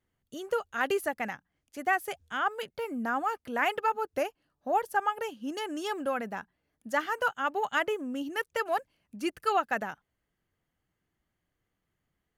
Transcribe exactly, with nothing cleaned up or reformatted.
ᱤᱧ ᱫᱚ ᱟᱹᱲᱤᱥ ᱟᱠᱟᱱᱟ ᱪᱮᱫᱟᱜ ᱥᱮ ᱟᱢ ᱢᱤᱫᱴᱟᱝ ᱱᱟᱶᱟ ᱠᱞᱟᱭᱮᱱᱴ ᱵᱟᱵᱚᱫᱛᱮ ᱦᱚᱲ ᱥᱟᱢᱟᱝ ᱨᱮ ᱦᱤᱱᱟᱹ ᱱᱤᱭᱟᱹᱢ ᱨᱚᱲ ᱮᱫᱟ ᱡᱟᱦᱟᱸ ᱫᱚ ᱟᱵᱚ ᱟᱹᱰᱤ ᱢᱤᱱᱦᱟᱹᱛ ᱛᱮᱵᱚᱱ ᱡᱤᱛᱠᱟᱹᱨ ᱟᱠᱟᱫᱟ ᱾